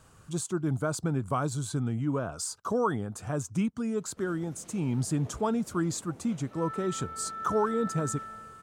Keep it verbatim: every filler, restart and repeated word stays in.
Registered investment advisors in the U S, Corient has deeply experienced teams in twenty-three strategic locations. Corient has